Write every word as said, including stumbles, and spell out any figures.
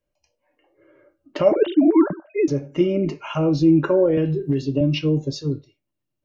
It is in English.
Torres Ward is a themed housing co-ed residential facility.